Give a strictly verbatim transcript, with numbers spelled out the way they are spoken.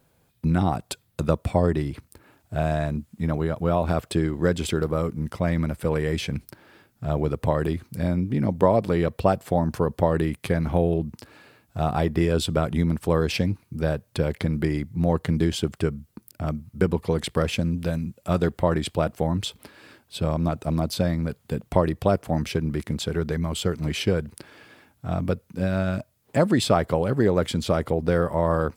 not the party. And, you know, we we all have to register to vote and claim an affiliation uh, with a party. And, you know, broadly, a platform for a party can hold uh, ideas about human flourishing that uh, can be more conducive to uh, biblical expression than other parties' platforms. So I'm not I'm not saying that, that party platforms shouldn't be considered. They most certainly should. Uh, but uh, every cycle, every election cycle, there are